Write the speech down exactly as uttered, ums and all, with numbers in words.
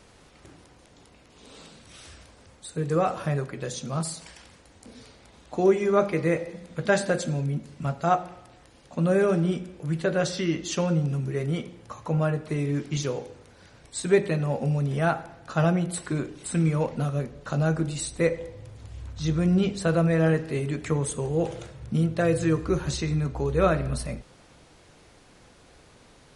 それでは拝読いたします。こういうわけで私たちもまたこのようにおびただしい商人の群れに囲まれている以上、すべての重荷や絡みつく罪をかなぐり捨て、自分に定められている競争を忍耐強く走り抜こうではありません。